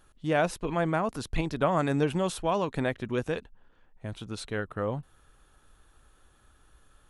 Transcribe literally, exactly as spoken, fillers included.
"Yes, but my mouth is painted on, and there's no swallow connected with it," answered the Scarecrow.